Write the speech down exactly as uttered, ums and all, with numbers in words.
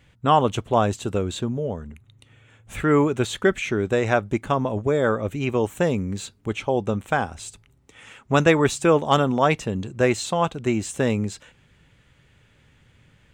Knowledge applies to those who mourn. Through the Scripture they have become aware of evil things which hold them fast. When they were still unenlightened, they sought these things